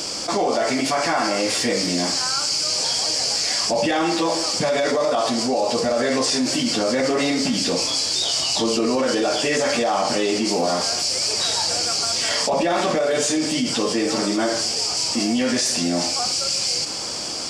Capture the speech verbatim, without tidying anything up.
Cosa che mi fa cane è femmina. Ho pianto per aver guardato il vuoto, per averlo sentito e averlo riempito col dolore dell'attesa che apre e divora. Ho pianto per aver sentito dentro di me il mio destino.